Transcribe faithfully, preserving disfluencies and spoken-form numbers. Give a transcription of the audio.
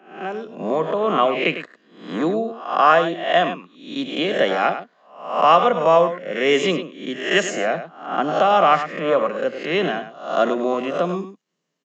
मोटोनॉटिक you I am इत्येतया power bought racing इत्यस्य अन्ताराष्ट्रीयवर्गत्वेन अनुमोदितम्।